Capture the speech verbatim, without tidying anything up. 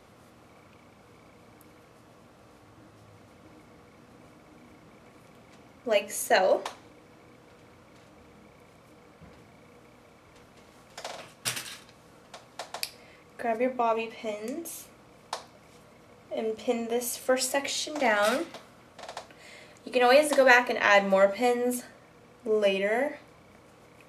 like so. Grab your bobby pins and pin this first section down. You can always go back and add more pins later